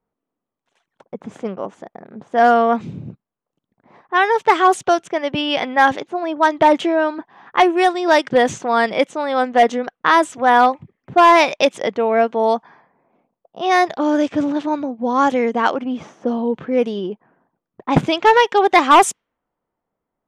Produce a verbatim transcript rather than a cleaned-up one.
It's a single sim. So I don't know if the houseboat's going to be enough. It's only one bedroom. I really like this one. It's only one bedroom as well, but it's adorable. And, oh, they could live on the water. That would be so pretty. I think I might go with the house.